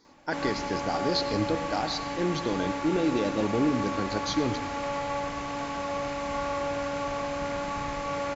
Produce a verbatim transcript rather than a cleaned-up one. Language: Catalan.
Aquestes dades, en tot cas, ens donen una idea del volum de transaccions